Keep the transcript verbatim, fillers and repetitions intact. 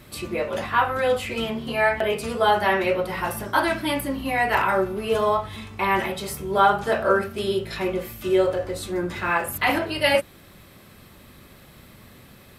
to be able to have a real tree in here, but I do love that I'm able to have some other plants in here that are real, and I just love the earthy kind of feel that this room has. I hope you guys